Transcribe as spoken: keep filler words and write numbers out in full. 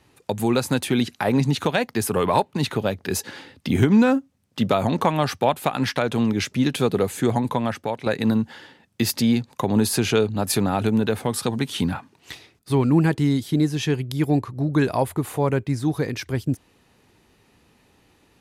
Obwohl das natürlich eigentlich nicht korrekt ist oder überhaupt nicht korrekt ist. Die Hymne, die bei Hongkonger Sportveranstaltungen gespielt wird oder für Hongkonger SportlerInnen, ist die kommunistische Nationalhymne der Volksrepublik China. So, nun hat die chinesische Regierung Google aufgefordert, die Suche entsprechend